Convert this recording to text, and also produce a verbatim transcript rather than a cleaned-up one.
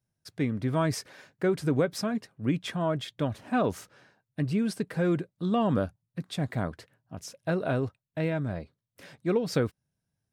Beam device, go to the website recharge dot health and use the code LLAMA at checkout. That's L L A M A. You'll also